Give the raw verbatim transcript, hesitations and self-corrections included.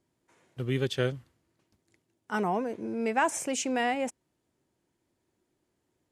Dobrý večer. Ano, my, my vás slyšíme.